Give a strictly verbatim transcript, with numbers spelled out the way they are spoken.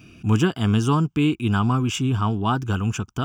म्हज्या Amazon pay इनामां विशीं हांव वाद घालूंक शकतां?